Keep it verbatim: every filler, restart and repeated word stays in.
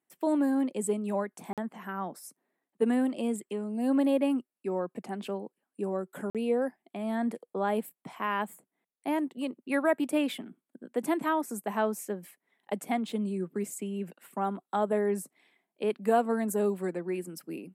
This full moon is in your tenth house. The moon is illuminating your potential, your career and life path, and your reputation. The tenth house is the house of attention you receive from others. It governs over the reasons we